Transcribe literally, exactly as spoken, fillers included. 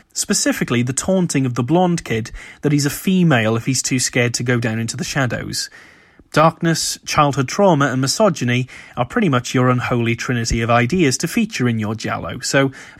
Specifically, the taunting of the blonde kid that he's a female if he's too scared to go down into the shadows. Darkness, childhood trauma and misogyny are pretty much your unholy trinity of ideas to feature in your giallo, so